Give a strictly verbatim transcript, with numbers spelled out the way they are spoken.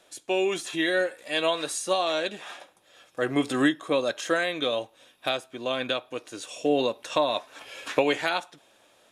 exposed here, and on the side where I move the recoil, that triangle has to be lined up with this hole up top. But we have to